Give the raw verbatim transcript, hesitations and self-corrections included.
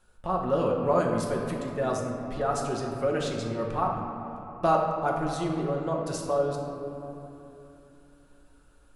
Parbleu, at Rome you spent fifty thousand piastres in furnishings in your apartment, but I presume that you are not disposed...